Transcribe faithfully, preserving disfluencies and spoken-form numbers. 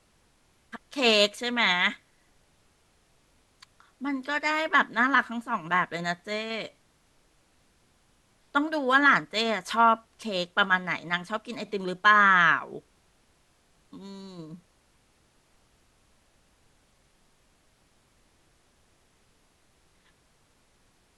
เค้กใช่ไหมมันก็ได้แบบน่ารักทั้งสองแบบเลยนะเจ้ต้องดูว่าหลานเจ้อะชอบเค้กประมาณไหนนางชอบกินไอติมหรือเปล่าอืม